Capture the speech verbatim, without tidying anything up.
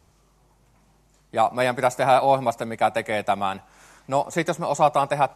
Ja meidän pitäisi tehdä ohjelmaste, mikä tekee tämän. No sitten jos me osataan tehdä